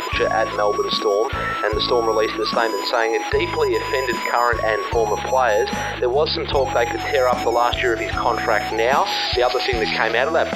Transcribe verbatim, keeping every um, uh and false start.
at Melbourne Storm, and the Storm released a statement saying it deeply offended current and former players. There was some talk they could tear up the last year of his contract now. The other thing that came out of that